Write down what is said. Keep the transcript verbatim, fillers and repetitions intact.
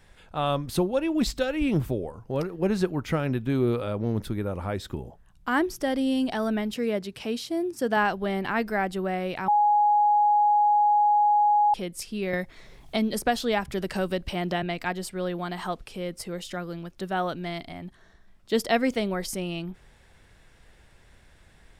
Um, so what are we studying for? What What is it we're trying to do uh, once we get out of high school? I'm studying elementary education so that when I graduate, I want kids here. And especially after the COVID pandemic, I just really want to help kids who are struggling with development and just everything we're seeing.